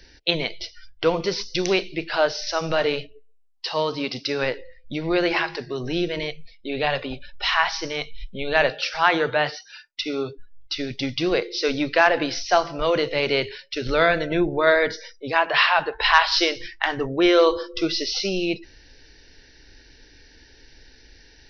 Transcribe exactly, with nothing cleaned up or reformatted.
in it. Don't just do it because somebody told you to do it. You really have to believe in it. You gotta be passionate. You gotta try your best to to to do it. So you gotta be self-motivated to learn the new words. You got to have the passion and the will to succeed.